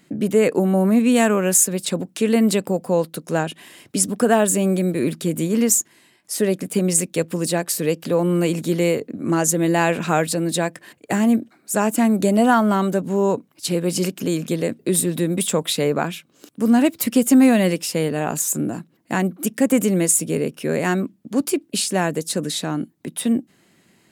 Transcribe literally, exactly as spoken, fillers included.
Bir de umumi bir yer orası ve çabuk kirlenecek o koltuklar. Biz bu kadar zengin bir ülke değiliz. Sürekli temizlik yapılacak, sürekli onunla ilgili malzemeler harcanacak. Yani zaten genel anlamda bu çevrecilikle ilgili üzüldüğüm birçok şey var. Bunlar hep tüketime yönelik şeyler aslında. Yani dikkat edilmesi gerekiyor. Yani bu tip işlerde çalışan bütün